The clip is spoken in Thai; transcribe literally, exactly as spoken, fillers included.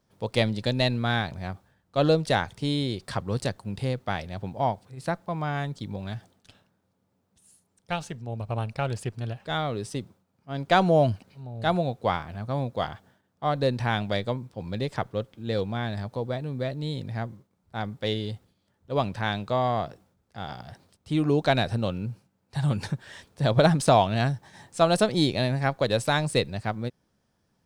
โปรแกรมจริงก็แน่นมากนะครับก็เริ่มจากที่ขับรถจากกรุงเทพไปนะผมออกสักประมาณกี่โมงนะเก้าสิบโมงประมาณเก้าหรือสิบนั่นแหละเก้าหรือสิบมันเก้าโมงเก้าโมงกว่านะครับเก้าโมงกว่าก็เดินทางไปก็ผมไม่ได้ขับรถเร็วมากนะครับก็แวะนู่นแวะนี่นะครับตามไประหว่างทางก็ที่รู้กันอ่ะถนนถนนแถวพระรามสองนะซ่อมแล้วซ่อมอีกอะไรนะครับกว่าจะสร้างเสร็จนะครับ